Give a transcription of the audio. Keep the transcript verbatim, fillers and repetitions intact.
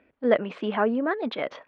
Let me see how you manage it.